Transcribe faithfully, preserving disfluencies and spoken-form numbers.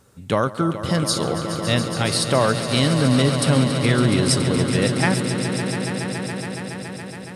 darker pencil, and I start in the mid-tone areas a little bit. After